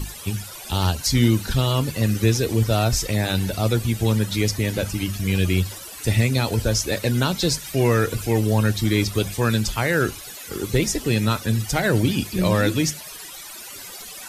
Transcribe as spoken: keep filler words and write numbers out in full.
uh, to come and visit with us and other people in the G S P N dot T V community to hang out with us, and not just for, for one or two days, but for an entire, basically an entire week, mm-hmm. or at least